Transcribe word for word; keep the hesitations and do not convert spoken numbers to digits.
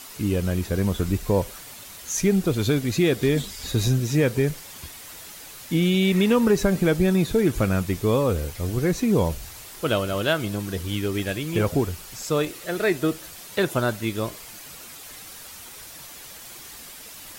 y analizaremos el disco ciento sesenta y siete, sesenta y siete. Y mi nombre es Ángel Appiani, soy el fanático del rock progresivo. Hola, hola, hola, mi nombre es Guido Vilariño. Te lo juro. Soy el Rey Tut, el fanático